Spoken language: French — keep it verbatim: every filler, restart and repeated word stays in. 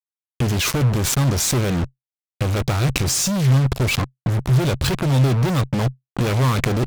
et les chouettes dessins de Sévanie. Elle va paraître le six juin prochain. Vous pouvez la précommander dès maintenant et avoir un cadeau